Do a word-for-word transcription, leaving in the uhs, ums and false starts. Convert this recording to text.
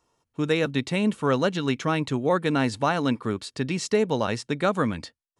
who they have detained for allegedly trying to organize violent groups to destabilize the government.